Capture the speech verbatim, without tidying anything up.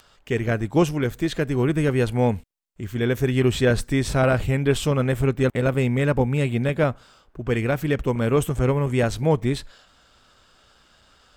Και εργατικός βουλευτής κατηγορείται για βιασμό. Η φιλελεύθερη γερουσιαστής Σάρα Χέντερσον ανέφερε ότι έλαβε email από μια γυναίκα που περιγράφει λεπτομερώς τον φερόμενο βιασμό της,